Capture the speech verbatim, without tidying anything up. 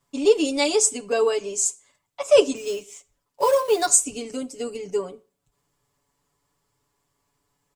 Yellid yenna-as deg wawal-is: A tagellidt, ur umineɣ s tgeldunt d ugeldun.